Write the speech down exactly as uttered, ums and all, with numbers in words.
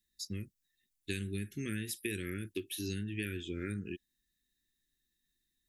né? Já não aguento mais esperar, tô precisando de viajar.